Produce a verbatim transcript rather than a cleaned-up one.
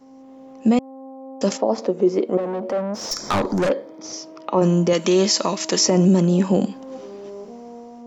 Many are forced to visit remittance outlets on their days off to send money home.